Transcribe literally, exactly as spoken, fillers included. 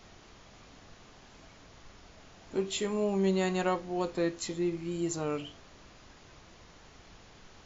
почему у меня не работает телевизор